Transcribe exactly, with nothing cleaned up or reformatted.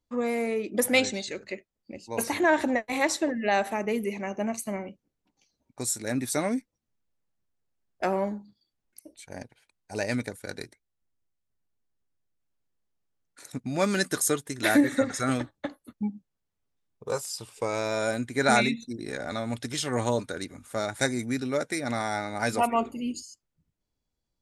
واي بس ماشي ماشي ماشي، اوكي ماشي، بس خلاص احنا يبقى. ما خدناهاش في ال- في اعدادي، احنا خدناها في ثانوي. قصة الأيام دي في ثانوي؟ اه. مش عارف، على أيامي كان في إعدادي. المهم إن أنت خسرتي، لا إعدادي ولا ثانوي. بس فأنت كده ماشي. عليكي، أنا ما قلتلكيش الرهان تقريبا، ففرق كبير دلوقتي. أنا أنا عايز لا ما أفرح. قلتليش.